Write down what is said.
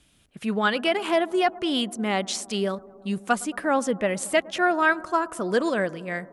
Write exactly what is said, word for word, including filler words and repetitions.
If you want to get ahead of the upbeads, Madge Steele, you fussy curls had better set your alarm clocks a little earlier.